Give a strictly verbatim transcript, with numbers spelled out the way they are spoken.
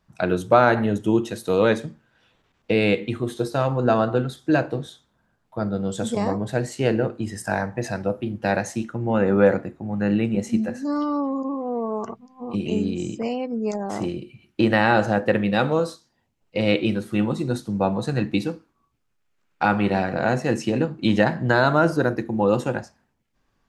a los baños, duchas, todo eso. Eh, y justo estábamos lavando los platos cuando nos ¿Ya? asomamos al cielo y se estaba empezando a pintar así como de verde, como unas lineecitas. No, en Y serio. sí, y nada, o sea, terminamos eh, y nos fuimos y nos tumbamos en el piso a mirar hacia el cielo y ya, nada más durante como dos horas.